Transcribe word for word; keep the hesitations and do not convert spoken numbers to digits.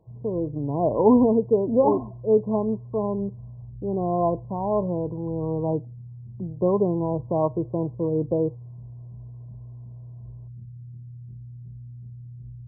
is no. Like it, yeah. it, it comes from, you know, our childhood when we were like building ourselves essentially based